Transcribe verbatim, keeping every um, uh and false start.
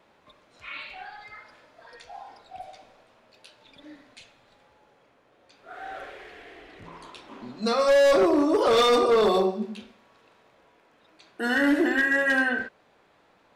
No. Mm-hmm.